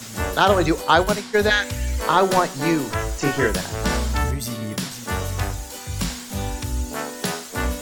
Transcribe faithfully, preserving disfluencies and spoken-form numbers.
Not only do I want to hear that, I want you to hear that. Musique libre.